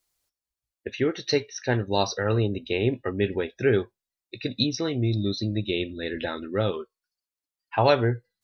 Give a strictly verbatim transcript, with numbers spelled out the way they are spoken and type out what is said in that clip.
If you were to take this kind of loss early in the game or midway through, it could easily mean losing the game later down the road. However,